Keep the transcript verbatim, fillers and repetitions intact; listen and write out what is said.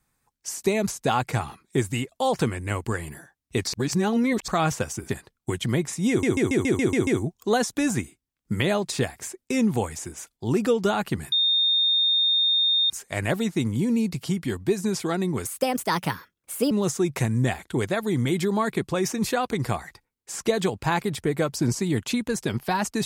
Stamps dot com is the ultimate no-brainer. It's Risnelmir processes, which makes you, you, you, you, you, you less busy. Mail checks, invoices, legal documents, and everything you need to keep your business running with Stamps dot com. Seamlessly connect with every major marketplace and shopping cart. Schedule package pickups and see your cheapest and fastest